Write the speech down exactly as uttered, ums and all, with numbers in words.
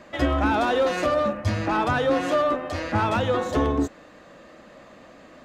Caballoso, caballoso, caballoso.